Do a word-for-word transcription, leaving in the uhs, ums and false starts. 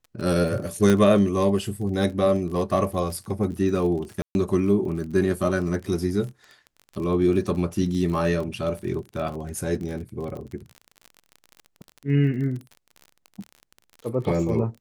آه، اخويا بقى من اللي هو بشوفه هناك بقى من اللي هو اتعرف على ثقافة جديدة والكلام ده كله، وان الدنيا فعلا هناك لذيذة. فاللي هو بيقول لي طب ما تيجي معايا ومش عارف ايه وبتاع، هو هيساعدني يعني في الورق وكده. امم طب ده تحفة فاللي هو ده.